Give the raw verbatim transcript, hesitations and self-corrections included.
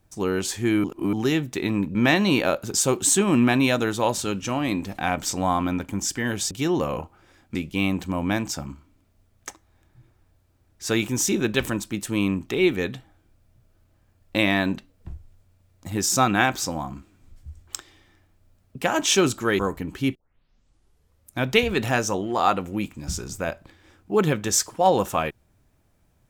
wrestlers who lived in many, uh, so soon many others also joined Absalom, and the conspiracy Gilo gained momentum. So you can see the difference between David and his son Absalom. God shows grace to broken people. Now David has a lot of weaknesses that would have disqualified.